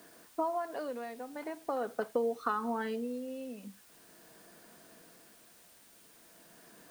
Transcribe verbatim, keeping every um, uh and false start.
ก็วันอื่นไว้ก็ไม่ได้เปิดประตูค้างไว้นี่